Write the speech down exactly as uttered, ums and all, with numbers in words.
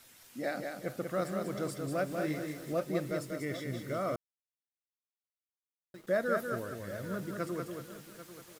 Yeah, yeah. If the if president would just let the let the investigation go, better for him because it would